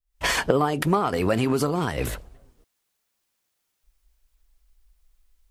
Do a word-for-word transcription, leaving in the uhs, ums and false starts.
Like Marley when he was alive.